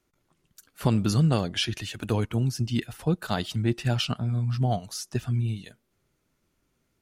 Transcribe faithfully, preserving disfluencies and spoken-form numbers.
Von besonderer geschichtlicher Bedeutung sind die erfolgreichen militärischen Engagements der Familie.